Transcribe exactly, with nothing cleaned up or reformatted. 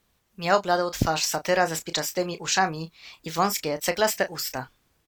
Miał bladą twarz satyra ze spiczastymi uszami i wąskie, ceglaste usta.